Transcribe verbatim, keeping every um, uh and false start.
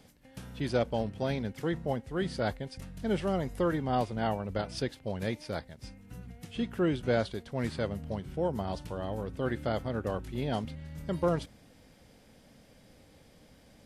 She's up on plane in three point three seconds and is running thirty miles an hour in about six point eight seconds. She cruised best at twenty-seven point four miles per hour or thirty-five hundred R P Ms and burns